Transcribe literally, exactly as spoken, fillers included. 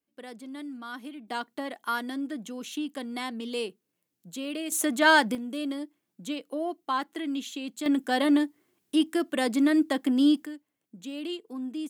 प्रजनन माहिर डाक्टर आनंद जोशी कन्नै मिले, जेह्ड़े सुझाऽ दिंदे न जे ओह् पात्र निशेचन करन, इक प्रजनन तकनीक जेह्ड़ी उं'दी